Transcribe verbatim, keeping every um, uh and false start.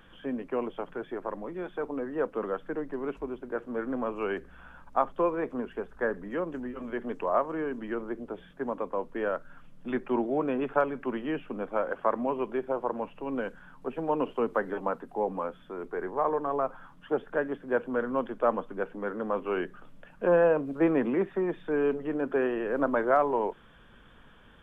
συν και όλες αυτές οι εφαρμογές έχουν βγει από το εργαστήριο και βρίσκονται στην καθημερινή μας ζωή. Αυτό δείχνει ουσιαστικά η Beyond, η Beyond δείχνει το αύριο, η Beyond δείχνει τα συστήματα τα οποία λειτουργούν ή θα λειτουργήσουν, θα εφαρμόζονται ή θα εφαρμοστούν όχι μόνο στο επαγγελματικό μας περιβάλλον, αλλά ουσιαστικά και στην καθημερινότητά μας, στην καθημερινή μας ζωή. Ε, δίνει λύσεις, ε, γίνεται ένα μεγάλο